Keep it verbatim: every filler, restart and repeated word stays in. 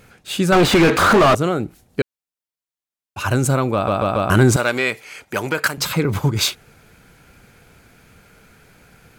시상식에 탁 나와서는 바른 사람과 아는 사람의 명백한 차이를 보고 계시.